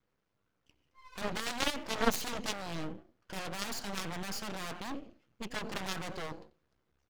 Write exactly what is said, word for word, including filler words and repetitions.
Em deia que no s'hi entenia, que el vas anava massa ràpid i que ho cremava tot.